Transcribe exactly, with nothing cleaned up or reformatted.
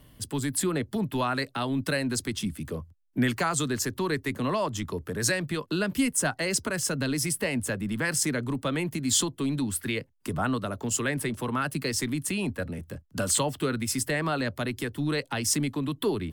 esposizione puntuale a un trend specifico. Nel caso del settore tecnologico, per esempio, l'ampiezza è espressa dall'esistenza di diversi raggruppamenti di sottoindustrie che vanno dalla consulenza informatica ai servizi internet, dal software di sistema alle apparecchiature ai semiconduttori,